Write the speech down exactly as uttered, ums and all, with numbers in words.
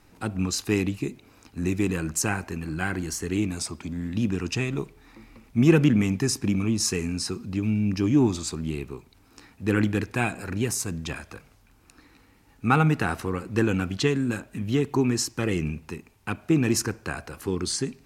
atmosferiche, le vele alzate nell'aria serena sotto il libero cielo, mirabilmente esprimono il senso di un gioioso sollievo, della libertà riassaggiata. Ma la metafora della navicella vi è come sparente, appena riscattata, forse,